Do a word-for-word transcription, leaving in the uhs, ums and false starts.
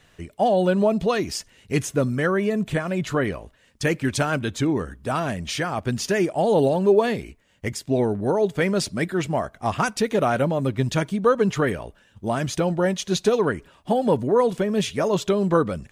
All in one place. It's the Marion County Trail. Take your time to tour, dine, shop, and stay all along the way. Explore world-famous Maker's Mark, a hot ticket item on the Kentucky Bourbon Trail. Limestone Branch Distillery, home of world-famous Yellowstone bourbon.